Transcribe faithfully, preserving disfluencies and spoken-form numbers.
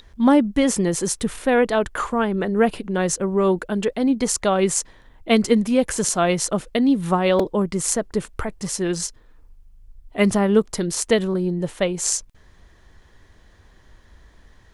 My business is to ferret out crime and recognize a rogue under any disguise and in the exercise of any vile or deceptive practices. And I looked him steadily in the face.